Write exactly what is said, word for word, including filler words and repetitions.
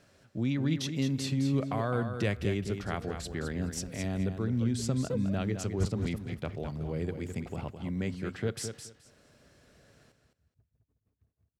We reach into our decades of travel experience and bring you some nuggets of wisdom we've picked up along the way that we think will help you make your trips